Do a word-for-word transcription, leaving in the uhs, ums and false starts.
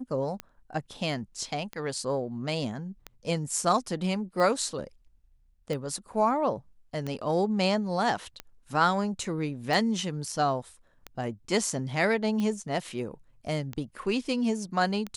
uncle, a cantankerous old man, insulted him grossly. There was a quarrel, and the old man left, vowing to revenge himself by disinheriting his nephew and bequeathing his money